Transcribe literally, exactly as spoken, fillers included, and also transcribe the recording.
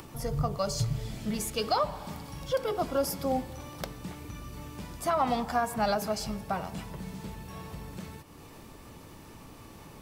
kogoś bliskiego, żeby po prostu cała mąka znalazła się w balonie.